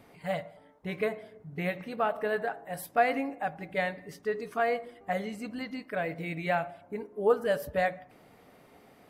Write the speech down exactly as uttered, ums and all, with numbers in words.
है। ठीक है, डेट की बात करें तो aspiring applicant Statify eligibility criteria in all aspect